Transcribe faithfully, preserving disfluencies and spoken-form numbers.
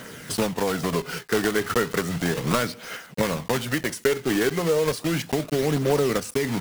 svom proizvodu kad ga neko je prezentirao. Znaš, ono, hoćeš biti ekspert u jednome, ono, skužiš koliko oni moraju rastegnuti